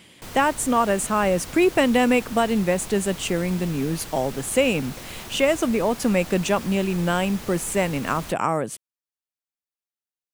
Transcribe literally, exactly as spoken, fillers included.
That's not as high as pre-pandemic, but investors are cheering the news all the same. Shares of the automaker jumped nearly nine percent in after hours.